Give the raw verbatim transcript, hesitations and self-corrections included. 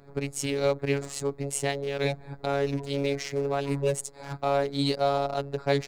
Прийти прежде всего пенсионеры, люди, имеющие инвалидность и отдыхающие.